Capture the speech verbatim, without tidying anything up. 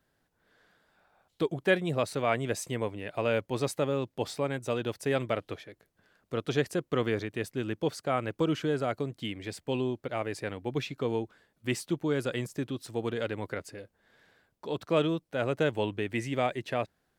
To úterní hlasování ve sněmovně ale pozastavil poslanec za lidovce Jan Bartošek, protože chce prověřit, jestli Lipovská neporušuje zákon tím, že spolu právě s Janou Bobošíkovou vystupuje za Institut svobody a demokracie. K odkladu téhleté volby vyzývá i část